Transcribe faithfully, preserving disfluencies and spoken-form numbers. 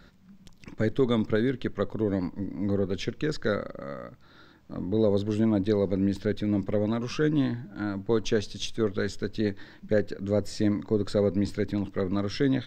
По итогам проверки прокурором города Черкесска было возбуждено дело об административном правонарушении по части четвёртой статьи пять двадцать семь Кодекса об административных правонарушениях.